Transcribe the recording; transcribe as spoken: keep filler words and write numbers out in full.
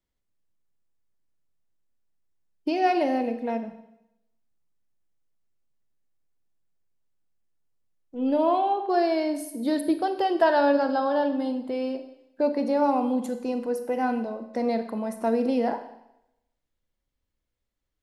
Sí, dale, dale, claro. No, pues yo estoy contenta, la verdad, laboralmente. Creo que llevaba mucho tiempo esperando tener como estabilidad.